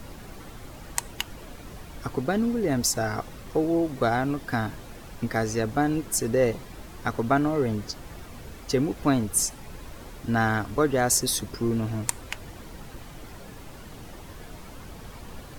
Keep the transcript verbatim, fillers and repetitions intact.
Akwaban Williams a ɔwɔ gua no ka nkazeaban te dɛ akwaban orange, Kyemu point na bɔdwe ase supuru no ho.